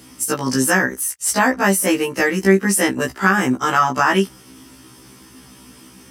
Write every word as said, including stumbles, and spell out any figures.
Simple desserts. Start by saving thirty-three percent with Prime on all body